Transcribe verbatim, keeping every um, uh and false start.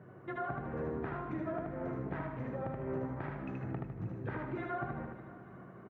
Give up, don't give up, don't give up. Don't give up.